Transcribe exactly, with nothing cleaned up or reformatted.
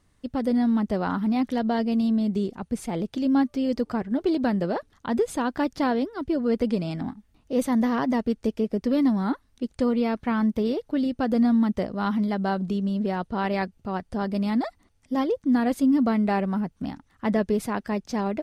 පදනම් මත වාහනයක් ලබා ගැනීමේදී අපි සැලකිලිමත් විය යුතු කරුණු පිළිබඳව අද සාකච්ඡාවෙන් අපි ඔබ වෙත ගෙන එනවා. ඒ සඳහා අද අපිත් එක්ක එකතු වෙනවා වික්ටෝරියා ප්‍රාන්තයේ කුලී පදනම් මත වාහන ලබා දීමේ ව්‍යාපාරයක් පවත්වාගෙන යන ලලිත් නරසිංහ බණ්ඩාර මහත්මයා. අද අපේ සාකච්ඡාවට